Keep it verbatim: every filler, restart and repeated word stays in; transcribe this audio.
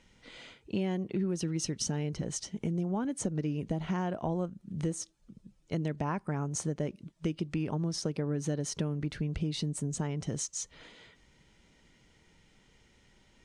and who was a research scientist. And they wanted somebody that had all of this in their background so that they, they could be almost like a Rosetta Stone between patients and scientists.